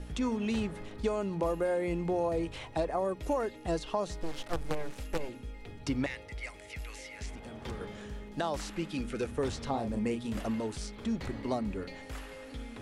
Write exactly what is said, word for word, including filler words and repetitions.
Do leave yon barbarian boy at our port as hostage of their fate, demanded young Theodosius the Emperor, now speaking for the first time and making a most stupid blunder.